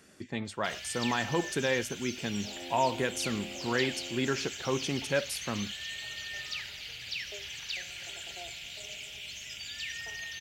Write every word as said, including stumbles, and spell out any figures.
things right. So my hope today is that we can all get some great leadership coaching tips from